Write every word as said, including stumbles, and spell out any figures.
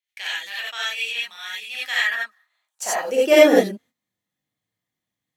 കാൽനടപാതയിലെ മാലിന്യം കാരണം ഛർദ്ദിക്കാൻ വരുന്നു.